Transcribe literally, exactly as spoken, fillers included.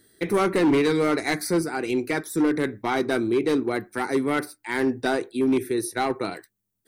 Network and middleware access are encapsulated by the middleware drivers and the Uniface router.